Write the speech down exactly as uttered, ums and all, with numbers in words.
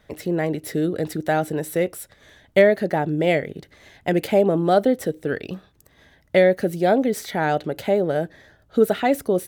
nineteen ninety-two and two thousand six, Erica got married and became a mother to three. Erica's youngest child, Michaela, who's a high school